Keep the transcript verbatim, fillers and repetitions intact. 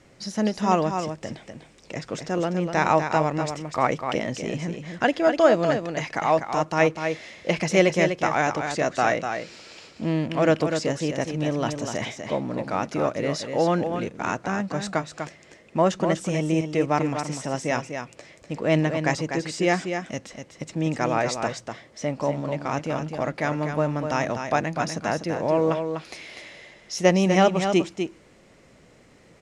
Jos sä nyt sä haluat, haluat sitten, sitten keskustella, niin tämä auttaa varmasti kaikkeen siihen. siihen. Ainakin mä toivon, toivon että ehkä auttaa tai, tai ehkä selkeyttää ajatuksia, ajatuksia tai, tai mm, odotuksia, odotuksia siitä, että millaista se kommunikaatio edes on ylipäätään, koska mä uskon, että siihen liittyy varmasti sellaisia niin kuin ennakkokäsityksiä, että et, et minkälaista sen kommunikaation korkeamman voiman tai oppaiden kanssa täytyy olla. Sitä niin helposti